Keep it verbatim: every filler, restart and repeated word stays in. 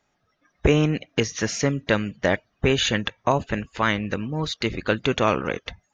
Pain is the symptom that patients often find the most difficult to tolerate.